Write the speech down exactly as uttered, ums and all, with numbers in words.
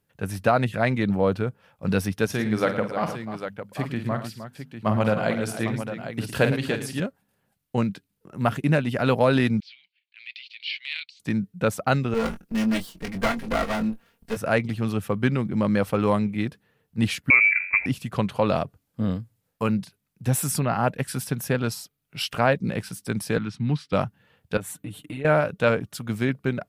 dass ich da nicht reingehen wollte und dass ich deswegen gesagt habe, ach, ach, fick dich Max, mach mal dein eigenes Ding, ich trenne mich jetzt hier und mache innerlich alle Rollläden zu, damit ich den Schmerz, den, das andere, nämlich der Gedanke daran, dass eigentlich unsere Verbindung immer mehr verloren geht, nicht spüre, ich die Kontrolle habe. Mhm. Und das ist so eine Art existenzielles Streiten, existenzielles Muster, dass ich eher dazu gewillt bin,